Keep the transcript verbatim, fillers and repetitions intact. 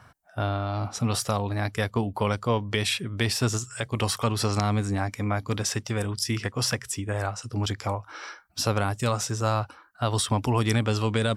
Uh, jsem dostal nějaký jako úkol, jako běž, běž se jako do skladu seznámit s nějakými jako deseti vedoucích jako sekcí, tehdy se tomu říkalo. Se vrátil asi za osm a půl hodiny bez oběda,